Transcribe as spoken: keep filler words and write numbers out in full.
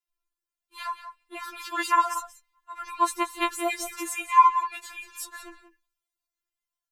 Ja, mich durchaus, aber du musst dir selbst nicht gesehen haben, um mit ihnen zu finden.